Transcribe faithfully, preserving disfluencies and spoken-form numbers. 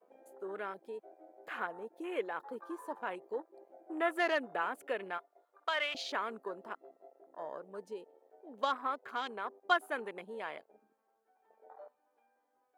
Restaurant के खाने के इलाके की सफाई को नजरअंदाज करना परेशान कुन था और मुझे वहां खाना पसंद नहीं आया।